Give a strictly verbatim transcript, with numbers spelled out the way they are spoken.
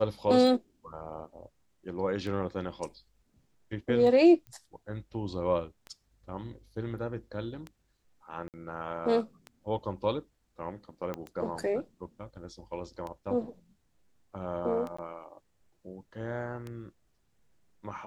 مختلف خالص، امم و- اللي هو ايه جنرال تانية خالص. في يا فيلم ريت. اسمه انتو ذا وايلد. تمام، الفيلم ده بيتكلم عن آه، امم هو كان طالب. تمام، كان طالب وفي جامعة اوكي. وبتاع، كان لسه مخلص الجامعة بتاعته. امم امم آه وكان مح...